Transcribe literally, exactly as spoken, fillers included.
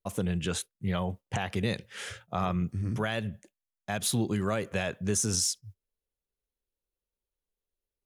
nothing and just, you know, pack it in. Um, mm-hmm. Brad, absolutely right that this is